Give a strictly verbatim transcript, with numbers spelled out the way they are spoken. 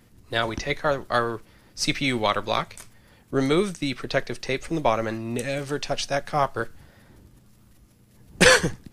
Now we take our, our C P U water block, remove the protective tape from the bottom, and never touch that copper.